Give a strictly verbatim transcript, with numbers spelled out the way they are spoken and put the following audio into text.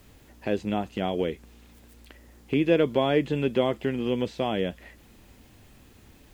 has not Yahweh. He that abides in the doctrine of the Messiah